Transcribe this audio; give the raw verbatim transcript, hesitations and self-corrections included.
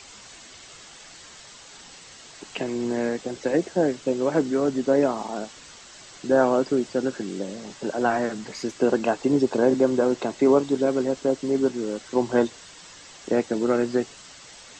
كان كان ساعتها كان الواحد بيقعد يضيّع يضيّع وقته ويتسلى في ال في الألعاب، بس أنت رجّعتني ذكريات جامدة أوي، كان في برضه اللعبة اللي هي بتاعة neighbor from hell اللي هي كانوا بيقولوا عليها إزاي